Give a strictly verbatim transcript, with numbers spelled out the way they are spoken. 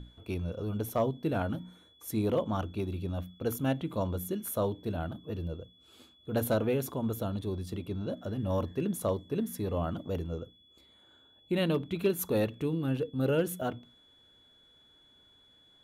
ചെയ്യുന്നത്. അതുകൊണ്ട് സൗത്തിലാണ് zero mark ചെയ്തിരിക്കുന്നത്. പ്രിസ്മാറ്റിക് കോമ്പസിൽ സൗത്തിലാണ് വരുന്നത്. ഇവിടെ സർവേയേഴ്സ് കോമ്പസ് ആണ് ചോദിച്ചിരിക്കുന്നത്. അത് നോർത്തിലും സൗത്തിലും സീറോ ആണ് വരുന്നത്. In an optical square two mirrors R